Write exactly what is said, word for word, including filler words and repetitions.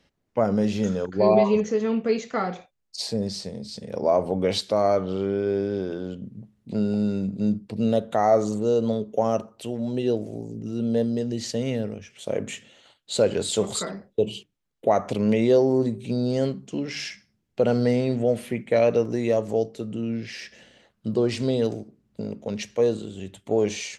Pá, imagina, eu Porque lá, imagino que seja um país caro. sim, sim, sim, eu lá vou gastar eh, hum, na casa, num quarto, mil, de mesmo mil e cem euros, percebes? Ou seja, se eu Ok. receber quatro mil e quinhentos, para mim vão ficar ali à volta dos dois mil, com despesas, e depois.